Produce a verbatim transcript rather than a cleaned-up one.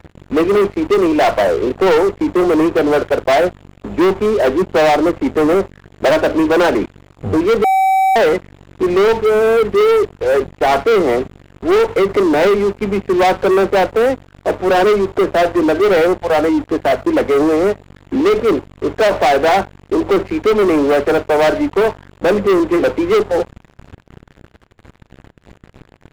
लेकिन वो सीटें नहीं ला पाए, इनको सीटों में नहीं कन्वर्ट कर पाए, जो कि अजीत पवार ने सीटों में बढ़त अपनी बना ली। तो ये है कि लोग जो चाहते हैं वो एक नए युग की भी शुरुआत करना चाहते हैं और पुराने युग के साथ जो लगे रहे वो पुराने युग के साथ भी लगे हुए हैं, लेकिन उसका फायदा उनको सीटों में नहीं हुआ शरद पवार जी को, बल्कि उनके नतीजे को